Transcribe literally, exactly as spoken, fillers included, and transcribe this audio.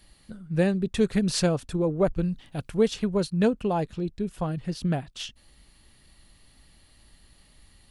then betook himself to a weapon at which he was not likely to find his match.